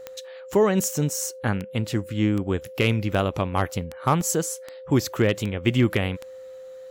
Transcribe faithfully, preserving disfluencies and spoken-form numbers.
For instance, an interview with game developer Martin Hanses, who is creating a video game